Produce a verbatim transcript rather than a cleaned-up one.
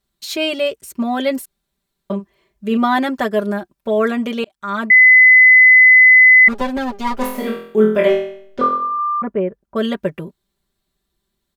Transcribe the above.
റഷ്യയിലെ സ്മോലെൻസ്‌കിനൊപ്പം വിമാനം തകർന്ന് പോളണ്ടിലെ ആദ്യ മുതിർന്ന ഉദ്യോഗസ്ഥരും ഉൾപ്പെടെ തൊണ്ണൂറ്റിയാറ് പേർ കൊല്ലപ്പെട്ടു.